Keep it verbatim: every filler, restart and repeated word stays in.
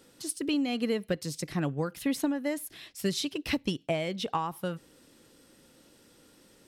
just to be negative, but just to kind of work through some of this so that she could cut the edge off of